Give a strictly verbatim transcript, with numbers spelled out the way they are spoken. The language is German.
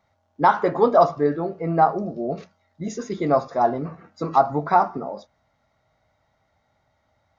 Nach der Grundausbildung in Nauru ließ er sich in Australien zum Advokaten ausbilden.